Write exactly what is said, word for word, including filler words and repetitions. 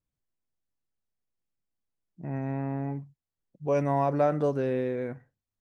Mm, bueno, hablando de